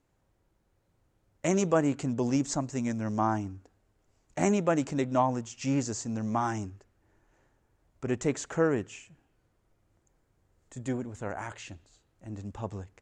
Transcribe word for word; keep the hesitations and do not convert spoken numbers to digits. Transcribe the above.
Anybody can believe something in their mind. Anybody can acknowledge Jesus in their mind. But it takes courage to do it with our actions and in public.